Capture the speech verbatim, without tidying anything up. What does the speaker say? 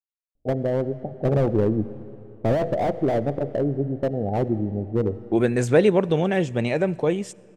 الكلام ده هو بيفتح الكاميرا وبيعيد. فهي في اكل او مثلا في اي فيديو تاني عادي بينزله. وبالنسبه لي برضو منعش بني ادم كويس